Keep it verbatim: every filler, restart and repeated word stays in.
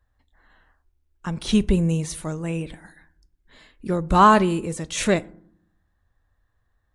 I'm keeping these for later. Your body is a trick.